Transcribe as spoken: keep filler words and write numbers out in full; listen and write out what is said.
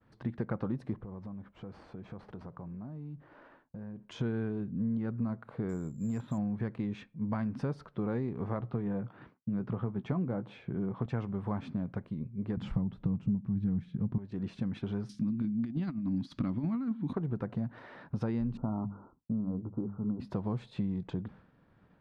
stricte katolickich prowadzonych przez siostry zakonne i czy jednak nie są w jakiejś bańce, z której warto je trochę wyciągać, chociażby właśnie taki Gierszwałd, to o czym opowiedzieliście, myślę, że jest genialną sprawą, ale choćby takie zajęcia gdzieś w miejscowości, czy